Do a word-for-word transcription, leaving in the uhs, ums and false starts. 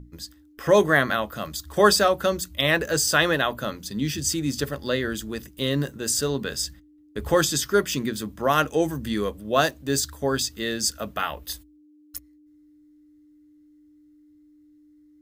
program outcomes, course outcomes, and assignment outcomes. And you should see these different layers within the syllabus. The course description gives a broad overview of what this course is about.